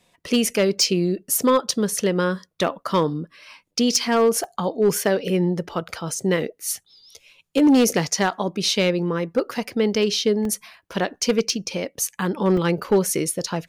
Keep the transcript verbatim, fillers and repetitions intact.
please go to smart muslimah dot com. Details are also in the podcast notes. In the newsletter, I'll be sharing my book recommendations, productivity tips, and online courses that I've